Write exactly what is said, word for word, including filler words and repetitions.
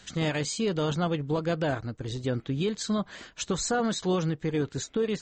Россия должна быть благодарна президенту Ельцину, что в самый сложный период истории